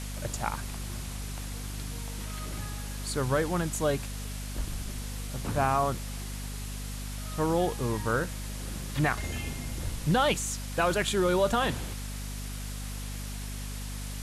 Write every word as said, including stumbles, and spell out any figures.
attack. So right when it's like about to roll over. Now, nice! That was actually really well timed.